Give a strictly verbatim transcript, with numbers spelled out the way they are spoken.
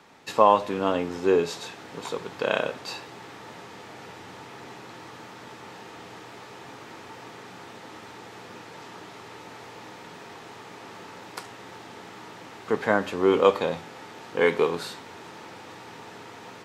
These files do not exist. What's up with that? Preparing to root. Okay, there it goes.